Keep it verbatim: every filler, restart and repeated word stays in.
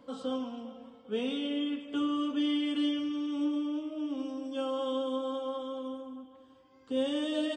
വീട്ടുപിരിഞ്ഞോ കേ